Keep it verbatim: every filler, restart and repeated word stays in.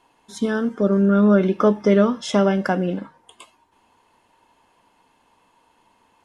La discusión por un nuevo helicóptero ya va en camino.